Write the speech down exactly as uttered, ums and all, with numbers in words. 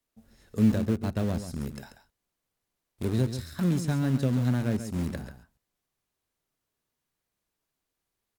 응답을 받아왔습니다. 여기서 참 이상한 점 하나가 있습니다.